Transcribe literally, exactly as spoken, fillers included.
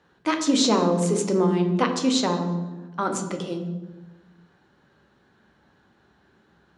"That you shall, sister mine, that you shall," answered the king.